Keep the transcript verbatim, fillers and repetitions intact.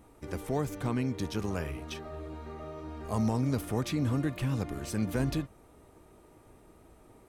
The forthcoming digital age. Among the fourteen hundred calibers invented